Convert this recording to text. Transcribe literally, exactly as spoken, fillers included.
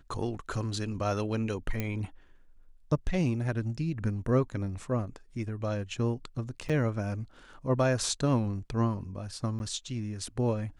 Cold comes in by the window pane." The pane had indeed been broken in front, either by a jolt of the caravan or by a stone thrown by some mischievous boy.